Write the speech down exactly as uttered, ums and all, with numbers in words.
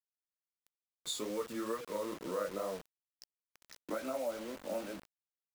So what do you work on right now? Right now I work on